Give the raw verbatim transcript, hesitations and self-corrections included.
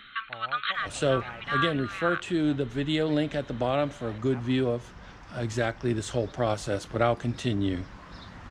So again, refer to the video link at the bottom for a good view of exactly this whole process, but I'll continue.